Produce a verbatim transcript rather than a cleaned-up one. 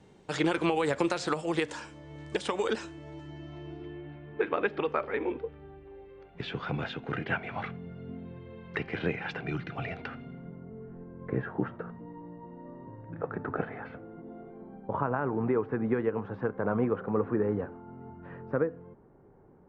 Imaginar cómo voy a contárselo a Julieta y a su abuela. Les va a destrozar, Raimundo. Eso jamás ocurrirá, mi amor. Te querré hasta mi último aliento. Que es justo lo que tú querrías. Ojalá algún día usted y yo lleguemos a ser tan amigos como lo fui de ella. ¿Sabes?